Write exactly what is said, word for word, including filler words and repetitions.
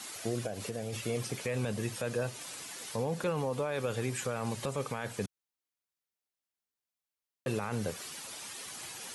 نقول بعد كده ماشي يمسك ريال مدريد فجأة، فممكن الموضوع يبقى غريب شوية. أنا متفق معاك في اللي عندك،